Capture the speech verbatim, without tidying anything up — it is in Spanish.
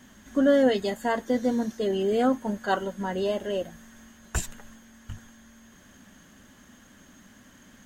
Círculo de Bellas Artes de Montevideo con Carlos María Herrera.